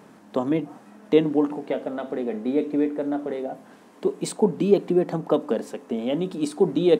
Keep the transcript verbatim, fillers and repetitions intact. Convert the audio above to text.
तो हमें ten volt को क्या करना पड़ेगा, डीएक्टिवेट करना पड़ेगा। तो इसको डीएक्टिवेट हम कब कर सकते हैं, यानी कि इसको डी